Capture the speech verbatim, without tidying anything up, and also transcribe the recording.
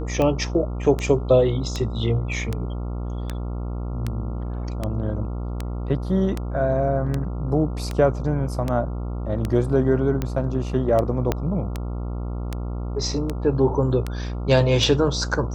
şu an çok çok çok daha iyi hissedeceğimi düşünüyorum. Anlıyorum. Peki e, bu psikiyatrinin sana yani gözle görülür bir sence şey yardımı dokundu mu? Kesinlikle dokundu. Yani yaşadığım sıkıntı